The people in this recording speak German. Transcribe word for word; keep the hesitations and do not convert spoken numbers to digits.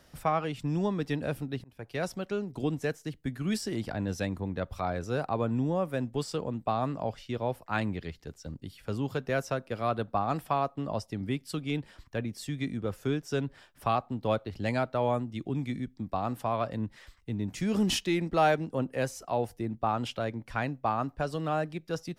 fahre ich nur mit den öffentlichen Verkehrsmitteln. Grundsätzlich begrüße ich eine Senkung der Preise, aber nur, wenn Busse und Bahnen auch hierauf eingerichtet sind. Ich versuche derzeit gerade Bahnfahrten aus dem Weg zu gehen, da die Züge überfüllt sind, Fahrten deutlich länger dauern, die ungeübten Bahnfahrer in, in den Türen stehen bleiben und es auf den Bahnsteigen kein Bahnpersonal gibt, das die